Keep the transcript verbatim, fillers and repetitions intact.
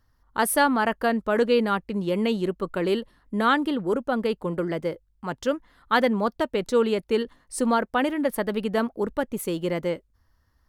அசாம்-அரக்கன் படுகை நாட்டின் எண்ணெய் இருப்புக்களில் நான்கில் ஒரு பங்கைக் கொண்டுள்ளது மற்றும் அதன் மொத்த பெட்ரோலியத்தில் சுமார் பன்னிரெண்டு சதவிகிதம் உற்பத்தி செய்கிறது.